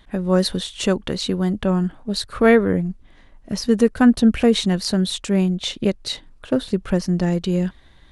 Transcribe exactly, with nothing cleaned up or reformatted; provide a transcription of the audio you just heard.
Her voice was choked as she went on, was quavering, as with the contemplation of some strange, yet closely present idea.